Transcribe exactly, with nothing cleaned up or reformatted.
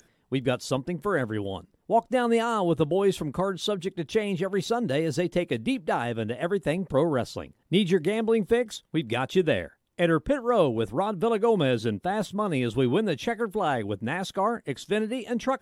We've got something for everyone. Walk down the aisle with the boys from Cards Subject to Change every Sunday as they take a deep dive into everything pro wrestling. Need your gambling fix? We've got you there. Enter Pit Row with Rod Villagomez and Fast Money as we win the checkered flag with NASCAR, Xfinity, and Truck